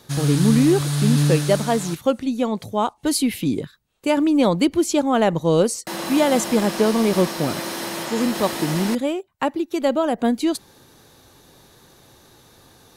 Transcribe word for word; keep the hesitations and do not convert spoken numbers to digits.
Pour les moulures, une feuille d'abrasif repliée en trois peut suffire. Terminez en dépoussiérant à la brosse, puis à l'aspirateur dans les recoins. Pour une porte moulurée, appliquez d'abord la peinture